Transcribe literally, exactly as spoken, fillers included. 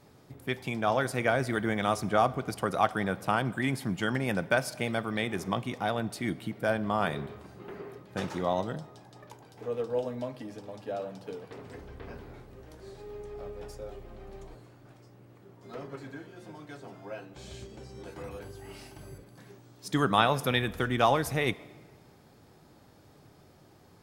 fifteen dollars. Hey guys, you are doing an awesome job. Put this towards Ocarina of Time. Greetings from Germany, and the best game ever made is Monkey Island two. Keep that in mind. Thank you, Oliver. What are the rolling monkeys in Monkey Island two? I don't think so. No, but you do use Among Us on wrench. Literally. Stuart Miles donated thirty dollars. Hey,